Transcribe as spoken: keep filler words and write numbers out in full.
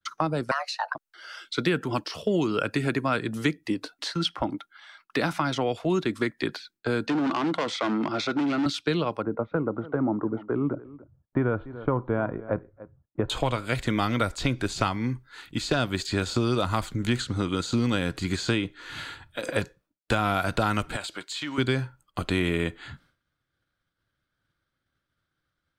Du skal bare være iværksætter. Så det, at du har troet, at det her det var et vigtigt tidspunkt, det er faktisk overhovedet ikke vigtigt. Det er nogle andre, som har sat en eller anden spil op, og det er dig selv, der bestemmer, om du vil spille det. Det, der er sjovt, det er, at jeg tror, der er rigtig mange, der har tænkt det samme. Især hvis de har siddet og haft en virksomhed ved siden af, at de kan se, at der, at der er noget perspektiv i det, og det